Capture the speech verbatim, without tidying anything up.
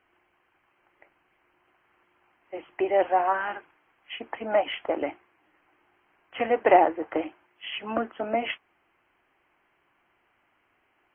Respiră rar și primește-le. Celebrează-te și mulțumește